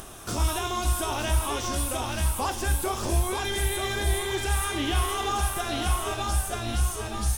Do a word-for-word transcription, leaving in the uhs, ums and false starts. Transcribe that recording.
خانم سهر عاشورا واسه تو خون میریزم یا وطن یا وطن